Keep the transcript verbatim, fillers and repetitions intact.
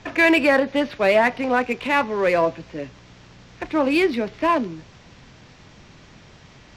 I'm going to get it this way, acting like a cavalry officer. After all, he is your son.